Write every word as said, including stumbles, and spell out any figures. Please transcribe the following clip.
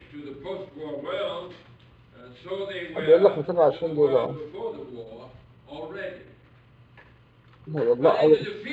to the post-war world, uh, so they were بيقول لك ميتين وعشرين جيجا before the war already. لا